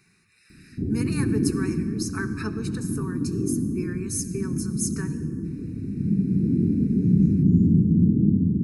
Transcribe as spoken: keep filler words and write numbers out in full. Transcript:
Many of its writers are published authorities in various fields of study.